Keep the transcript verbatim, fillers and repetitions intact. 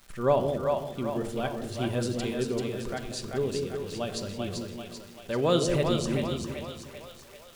After all, After all he would reflect as he hesitated over the practicability of his life's ideals. There was Hetty's beauty.